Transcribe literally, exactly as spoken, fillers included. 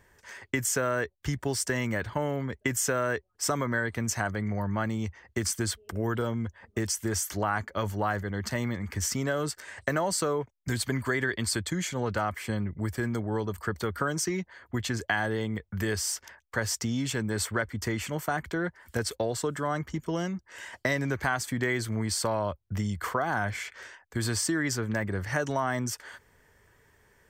It's uh, people staying at home. It's uh, some Americans having more money. It's this boredom. It's this lack of live entertainment and casinos. And also, there's been greater institutional adoption within the world of cryptocurrency, which is adding this prestige and this reputational factor that's also drawing people in. And in the past few days, when we saw the crash, there's a series of negative headlines.